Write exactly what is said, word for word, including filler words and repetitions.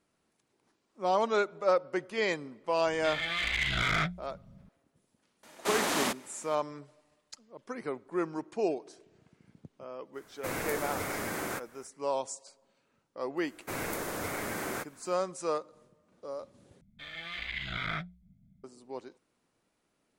Now, I want to uh, begin by uh, uh, quoting some a pretty kind of grim report uh, which uh, came out uh, this last uh, week. It concerns uh, uh, this is what it